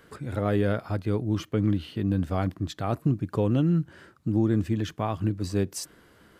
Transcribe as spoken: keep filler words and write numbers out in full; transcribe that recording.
Reihe hat ja ursprünglich in den Vereinigten Staaten begonnen und wurde in viele Sprachen übersetzt.